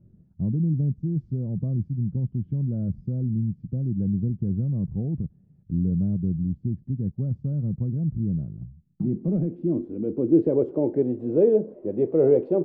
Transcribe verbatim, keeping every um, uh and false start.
En deux mille vingt-six, on parle ici d'une construction de la salle municipale et de la nouvelle caserne, entre autres. Le maire de Bloussy explique à quoi sert un programme triennal. Des projections, ça ne veut pas dire que ça va se concrétiser, là. Il y a des projections.